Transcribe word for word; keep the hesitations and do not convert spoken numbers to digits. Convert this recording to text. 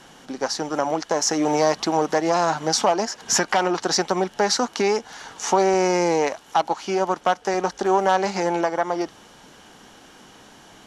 aplicación de una multa de seis unidades tributarias mensuales, cercano a los trescientos mil pesos, que fue acogida por parte de los tribunales en la gran mayoría.